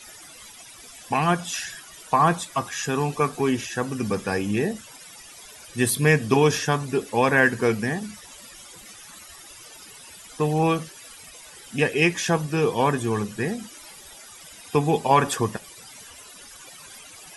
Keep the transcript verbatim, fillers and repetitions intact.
पांच पांच अक्षरों का कोई शब्द बताइए जिसमें दो शब्द और ऐड कर दें तो वो, या एक शब्द और जोड़ दें तो वो और छोटा